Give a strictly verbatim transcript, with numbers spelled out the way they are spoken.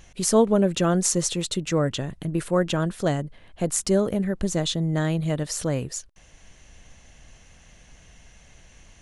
He sold one of John's sisters to Georgia, and before John fled, had still in her possession nine head of slaves.